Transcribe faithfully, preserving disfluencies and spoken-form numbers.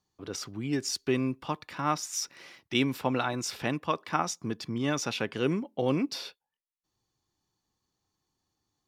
des Wheelspin Podcasts, dem Formel eins Fan-Podcast mit mir, Sascha Grimm und